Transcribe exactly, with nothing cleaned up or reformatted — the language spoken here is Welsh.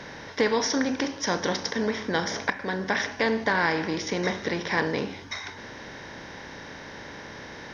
Fe welsom ni guto dros penwythnos ac mae'n fachgen da i fi sy'n medru canu.